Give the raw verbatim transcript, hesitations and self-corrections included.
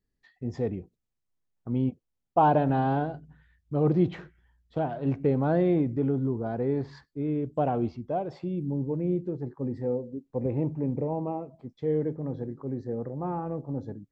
en serio. A mí, para nada, mejor dicho, o sea, el tema de, de los lugares eh, para visitar, sí, muy bonitos, el Coliseo, por ejemplo, en Roma, qué chévere conocer el Coliseo romano, conocer